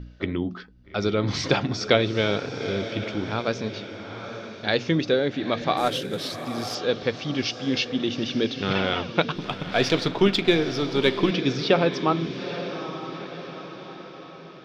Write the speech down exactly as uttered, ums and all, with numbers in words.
genug. Also, da muss da muss gar nicht mehr, äh, viel tun. Ja, weiß nicht. Ja, ich fühle mich da irgendwie immer verarscht. Das dieses, äh, perfide Spiel spiele ich nicht mit. Ja, ja. Aber ich glaube, so kultige so so der kultige Sicherheitsmann